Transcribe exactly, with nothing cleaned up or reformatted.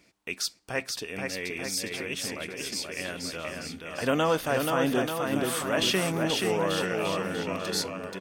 expect in a, a situation like this, and um, I don't know if I find it refreshing or